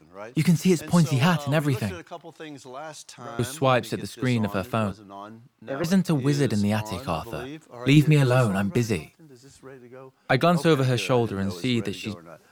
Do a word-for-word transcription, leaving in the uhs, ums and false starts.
You can see its pointy so, hat and everything. Who swipes at the screen of her phone. There isn't a wizard in the attic, Arthur. Leave me alone, I'm busy. I glance over her shoulder and see that she's